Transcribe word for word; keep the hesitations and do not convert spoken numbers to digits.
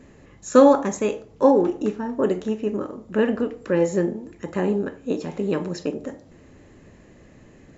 So I said, oh, if I were to give him a very good present, I tell him my age, I think he almost fainted.